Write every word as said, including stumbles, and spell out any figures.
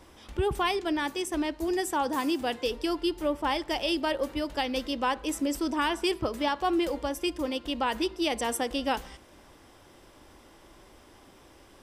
Profile बनाते समय पूर्ण सावधानी बरतें, क्योंकि प्रोफाइल का एक बार उपयोग करने के बाद इसमें सुधार सिर्फ व्यापम में उपस्थित होने के बाद ही किया जा सकेगा।